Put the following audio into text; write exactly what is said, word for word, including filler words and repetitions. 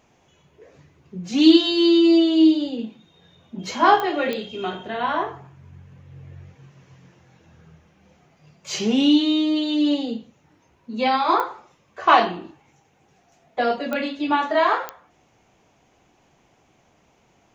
जी। झ पे बड़ी की मात्रा झी या खाली। ट पे बड़ी की मात्रा